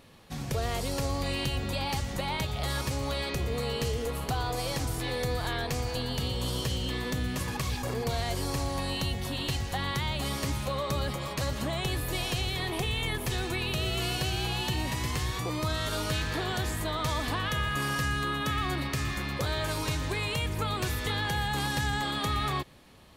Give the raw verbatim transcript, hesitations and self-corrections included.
Why do we get back up when we fall into our knees? Why do we keep fighting for a place in history? Why do we push so hard? Why do we breathe from the stone?